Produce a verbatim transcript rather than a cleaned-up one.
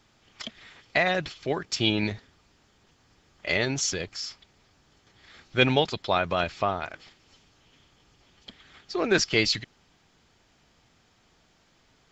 Add fourteen and six, then multiply by five. So in this case, you can